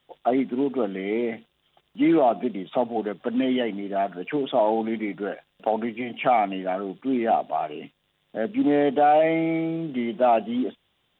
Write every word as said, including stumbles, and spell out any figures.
I drew to a lay. You are the support of Penay Nida, the chose our only did Foundation Charney, I will do ya body. A Pinay dying, the Daji